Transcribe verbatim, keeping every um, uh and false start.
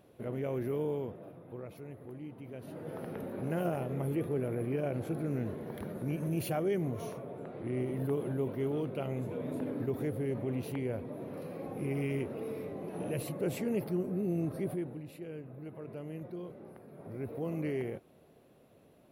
Cambiado yo por razones políticas, nada más lejos de la realidad. Nosotros no, ni, ni sabemos eh, lo, lo que votan los jefes de policía. Eh, la situación es que un, un jefe de policía de un departamento responde